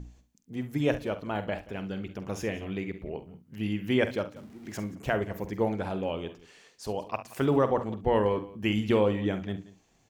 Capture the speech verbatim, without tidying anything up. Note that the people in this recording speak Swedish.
vi vet ju att de är bättre än den mittenplaceringen de ligger på. Vi vet ju att liksom, Carrick har fått igång det här laget. Så att förlora bort mot Borough, det gör ju egentligen